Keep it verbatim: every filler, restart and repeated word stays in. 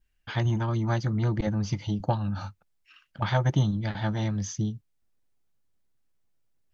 海底捞以外就没有别的东西可以逛了。我还有个电影院，还有个 A M C。